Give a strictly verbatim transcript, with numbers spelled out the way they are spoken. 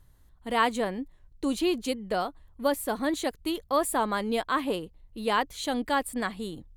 राजन्, तुझी जिद्द व सहनशक्ती असामान्य आहे, यात शंकाच नाही.